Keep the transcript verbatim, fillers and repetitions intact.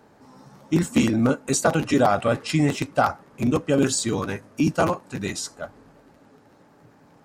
Il film è stato girato a Cinecittà in doppia versione italo-tedesca.